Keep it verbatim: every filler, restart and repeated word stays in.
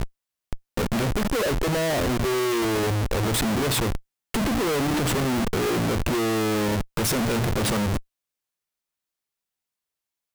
Respecto al tema de los ingresos, ¿qué tipo de delitos son eh, los que presentan estas personas?